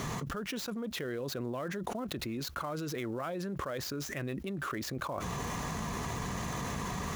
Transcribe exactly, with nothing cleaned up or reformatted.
The purchase of materials in larger quantities causes a rise in prices and an increase in cost.